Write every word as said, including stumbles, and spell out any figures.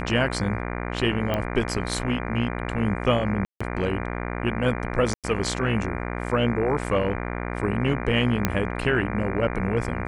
Jackson, shaving off bits of sweet meat between thumb and knife blade. It meant the presence of a stranger, friend or foe, for he knew Banion had carried no weapon with him.